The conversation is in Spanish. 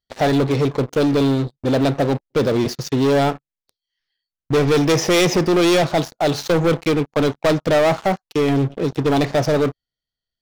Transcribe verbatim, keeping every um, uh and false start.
estar en lo que es el control del, de la planta completa, porque eso se lleva desde el D C S, tú lo llevas al, al software que, con el cual trabajas, que es el, el que te maneja la sala